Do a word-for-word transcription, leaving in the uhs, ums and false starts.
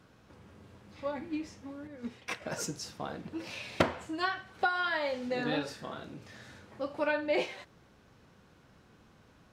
Why are you so rude? Because it's fun. It's not fun. It is fun. Look what I made.